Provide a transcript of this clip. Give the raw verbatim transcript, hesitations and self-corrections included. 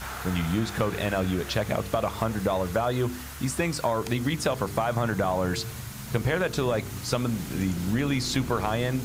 when you use code N L U at checkout. It's about a one hundred dollar value. These things are, they retail for five hundred dollars. Compare that to like some of the really super high-end